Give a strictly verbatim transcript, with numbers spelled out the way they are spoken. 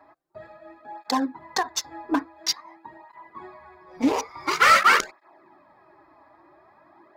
Don't touch my child.